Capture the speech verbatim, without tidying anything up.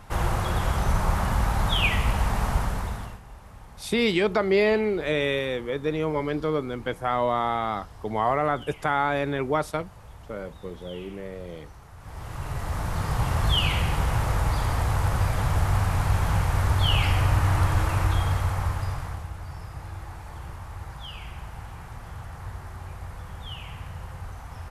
Sí, yo también eh, he tenido momentos donde he empezado a... Como ahora la, está en el WhatsApp, o sea, pues ahí me...